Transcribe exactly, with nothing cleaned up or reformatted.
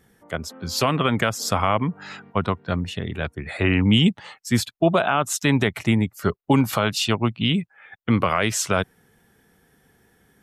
ganz besonderen Gast zu haben, Frau Doktor Michaela Wilhelmi. Sie ist Oberärztin der Klinik für Unfallchirurgie im Bereichsleiter